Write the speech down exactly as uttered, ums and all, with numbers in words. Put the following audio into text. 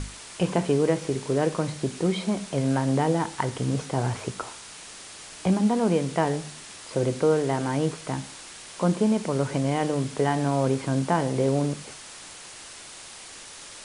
Esta figura circular constituye el mandala alquimista básico. El mandala oriental, sobre todo el lamaísta, contiene por lo general un plano horizontal de un